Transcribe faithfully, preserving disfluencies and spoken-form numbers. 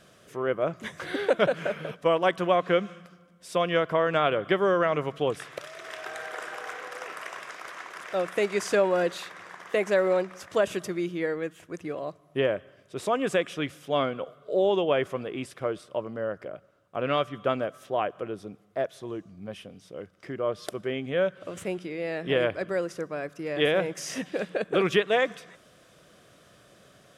forever. But I'd like to welcome Sonia Coronado. Give her a round of applause. Oh, thank you so much. Thanks, everyone. It's a pleasure to be here with, with you all. Yeah. So Sonia's actually flown all the way from the East Coast of America. I don't know if you've done that flight, but it's an absolute mission. So kudos for being here. Oh, thank you. Yeah. Yeah. I, I barely survived. Yeah. yeah. Thanks. Little jet lagged?